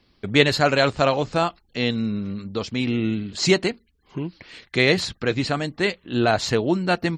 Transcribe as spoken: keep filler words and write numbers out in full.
Vienes al Real Zaragoza en dos mil siete, ¿Mm? que es precisamente la segunda temporada